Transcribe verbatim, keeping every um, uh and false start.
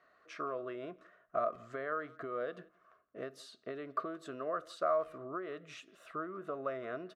Naturally, uh, very good. It's, it includes a north-south ridge through the land